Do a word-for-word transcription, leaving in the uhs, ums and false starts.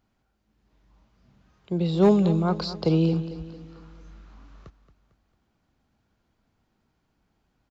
безумный макс три